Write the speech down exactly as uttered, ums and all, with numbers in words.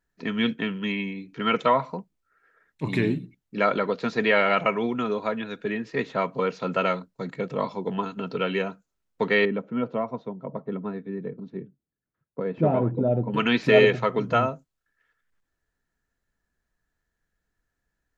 en mi, en mi primer trabajo Ok. y, y la, la cuestión sería agarrar uno o dos años de experiencia y ya poder saltar a cualquier trabajo con más naturalidad. Porque los primeros trabajos son capaz que los más difíciles de conseguir. Pues yo, Claro, como, claro, como no claro, hice te entiendo. facultad,